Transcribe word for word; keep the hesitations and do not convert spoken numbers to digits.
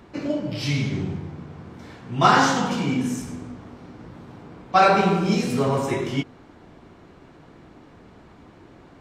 Podio. Mais do que isso, parabenizo a nossa equipe.